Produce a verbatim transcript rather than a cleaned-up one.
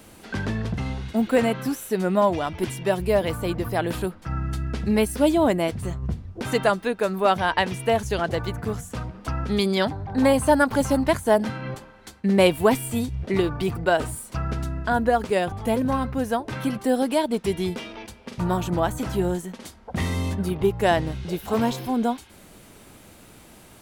On connaît tous ce moment où un petit burger essaye de faire le show. Mais soyons honnêtes, c'est un peu comme voir un hamster sur un tapis de course. Mignon, mais ça n'impressionne personne. Mais voici le Big Boss. Un burger tellement imposant qu'il te regarde et te dit « Mange-moi si tu oses ». Du bacon, du fromage fondant.